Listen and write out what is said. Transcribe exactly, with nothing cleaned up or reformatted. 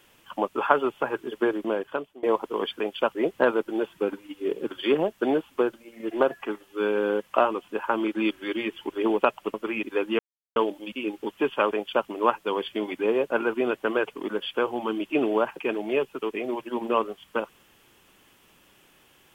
الحجر الصحي الإجباري معي خمسمائة وواحد وعشرين شهري، هذا بالنسبة للجهة. بالنسبة للمركز قانص لحاملي الفيروس واللي هو ثقب نظري الذي يوم مئتين وتسعة وتسعين شخص من واحد وعشرين ولاية، الذين تماثلوا إلى الشفاء هم مئتين وواحد، كانوا مئة وستة وتسعين، واليوم نعلن شفاء